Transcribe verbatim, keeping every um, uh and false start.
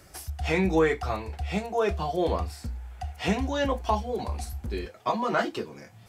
変声感、変声パフォーマンス。変声のパフォーマンスってあんまないけどね。